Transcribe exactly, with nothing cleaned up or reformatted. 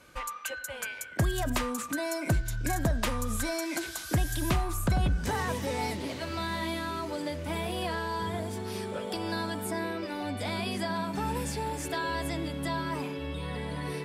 We have movement, never losing, making moves, stay poppin'. Giving my all, will it pay off? Working overtime, no days off. All the stars in the dark.